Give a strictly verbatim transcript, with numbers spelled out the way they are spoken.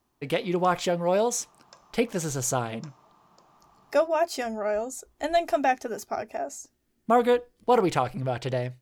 to get you to watch Young Royals, take this as a sign. Go watch Young Royals, and then come back to this podcast. Margaret, what are we talking about today?